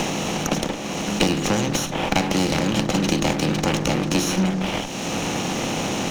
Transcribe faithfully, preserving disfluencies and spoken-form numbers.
El golf aquí era una quantitat importantíssima.